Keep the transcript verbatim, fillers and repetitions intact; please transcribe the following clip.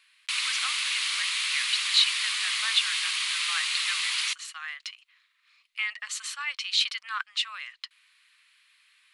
It was only of late years that she had had leisure enough in her life to go into society, and as society she did not enjoy it.